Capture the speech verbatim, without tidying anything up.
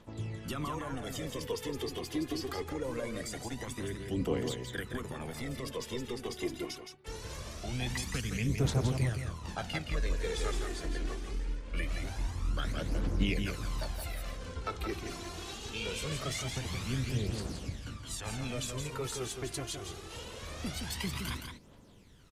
Llama ahora al novecientos, doscientos, doscientos o calcula online en securitas direct punto es. Recuerda novecientos, doscientos, doscientos. Un experimento saboteado. ¿A quién puede interesarse el secreto? Lily, Batman y el ¿A quién? Los únicos supervivientes son los únicos sospechosos.